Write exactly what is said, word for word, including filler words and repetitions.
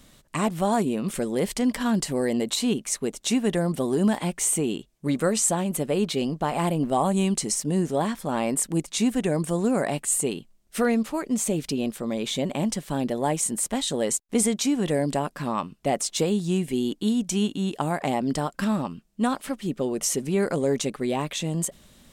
Add volume for lift and contour in the cheeks with Juvederm Voluma X C. Reverse signs of aging by adding volume to smooth laugh lines with Juvederm Volure X C. For important safety information and to find a licensed specialist, visit Juvederm dot com. That's J U V E D E R M dot com. Not for people with severe allergic reactions.